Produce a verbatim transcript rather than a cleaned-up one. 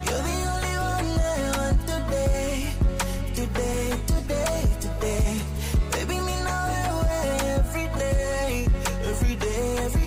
You're the only one that I want today, today, today, today. Baby, me now every day, every day, every day.